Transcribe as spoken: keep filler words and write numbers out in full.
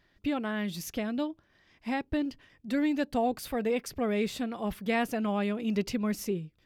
espionage scandal happened during the talks for the exploration of gas and oil in the Timor Sea.